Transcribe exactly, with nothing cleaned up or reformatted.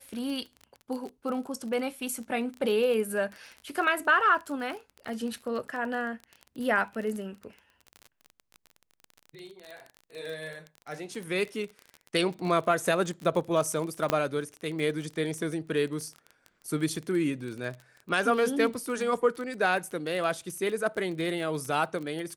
free por, por um custo-benefício para a empresa. Fica mais barato, né? A gente colocar na I A, por exemplo. Sim, é, é, a gente vê que tem uma parcela de, da população dos trabalhadores que tem medo de terem seus empregos substituídos, né? Mas, ao Sim. mesmo tempo, surgem oportunidades também. Eu acho que se eles aprenderem a usar também, eles